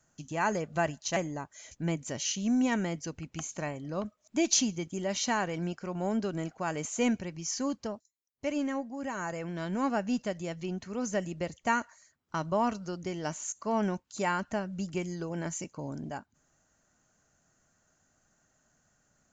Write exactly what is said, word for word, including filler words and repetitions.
micidiale varicella, mezza scimmia, mezzo pipistrello, decide di lasciare il micromondo nel quale è sempre vissuto per inaugurare una nuova vita di avventurosa libertà a bordo della sconocchiata Bighellona seconda.